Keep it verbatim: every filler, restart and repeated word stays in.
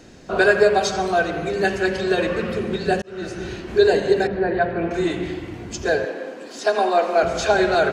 Belediye başkanları, milletvekilleri, bütün milletimiz böyle yemekler yapıldı, işte semavarlar, çaylar,